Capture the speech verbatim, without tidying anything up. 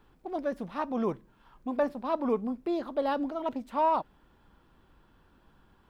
ก็มึงเป็นสุภาพบุรุษมึงเป็นสุภาพบุรุษมึงปี้เขาไปแล้วมึงก็ต้องรับผิดชอบ